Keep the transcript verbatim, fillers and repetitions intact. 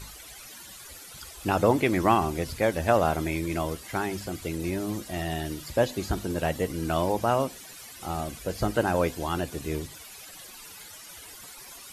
Now, don't get me wrong, it scared the hell out of me, you know, trying something new, and especially something that I didn't know about, uh, but something I always wanted to do.